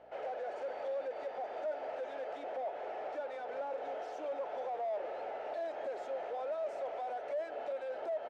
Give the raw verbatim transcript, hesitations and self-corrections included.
de hacer goles, que es bastante de un equipo, ya ni hablar de un solo jugador. Este es un golazo para que entre en el top